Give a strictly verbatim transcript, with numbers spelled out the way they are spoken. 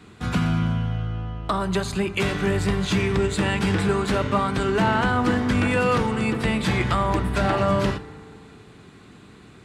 Unjustly imprisoned, she was hanging close up on the line when the only thing she owned fell over.